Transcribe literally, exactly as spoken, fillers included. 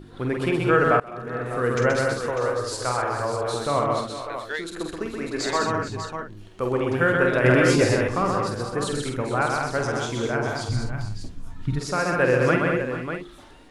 When the king heard about the demand for a dress as color as the sky and all its stars, he was completely disheartened. But when he heard that Dionysia had promised that this would be the last present she would ask, he decided that it might